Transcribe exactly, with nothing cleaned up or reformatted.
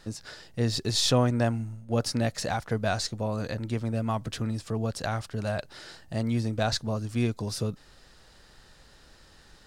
is is is showing them what's next after basketball and giving them opportunities for what's after that, and using basketball as a vehicle. So